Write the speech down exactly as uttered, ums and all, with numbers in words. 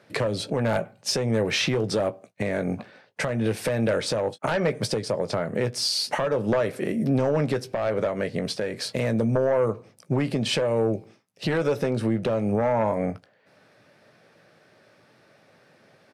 because we're not sitting there with shields up and trying to defend ourselves. I make mistakes all the time. It's part of life. No one gets by without making mistakes. And the more we can show, here are the things we've done wrong,